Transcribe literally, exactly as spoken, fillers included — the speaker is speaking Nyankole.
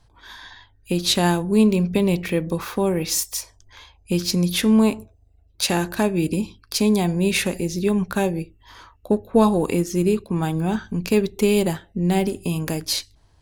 ekya wind impenetrable forest. Eki ni kimwe kya kabiri ky'enyamiishwa eziri omu kabi k'okuhwaho eziri kumanywa nk'ebiteera nari engagi.